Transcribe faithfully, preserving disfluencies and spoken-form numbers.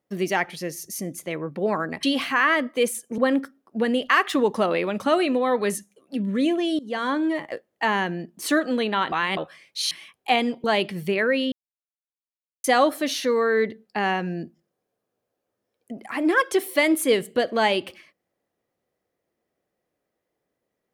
of these actresses since they were born. She had this, when when the actual Chloe, when Chloe Moore was really young, um, certainly not mine, and like very self-assured, um, not defensive, but like